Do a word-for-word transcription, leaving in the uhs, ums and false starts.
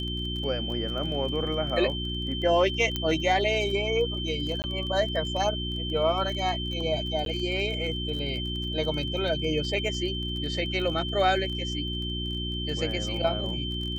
podemos ir en la moto relajados. Y... Yo hoy que, hoy que Ale llegue, porque ella también va a descansar, yo ahora que, que, que Ale llegue, este, le, le comento lo que yo sé que sí, yo sé que lo más probable es que sí. Yo bueno, sé que sí vamos y,